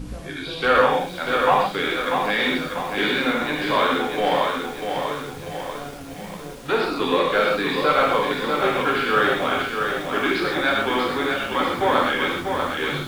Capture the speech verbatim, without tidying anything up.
It is sterile, and the phosphate it contains is in an insoluble form. This is a look at the setup of the complete tertiary plant, producing an effluent which, when chlorinated, is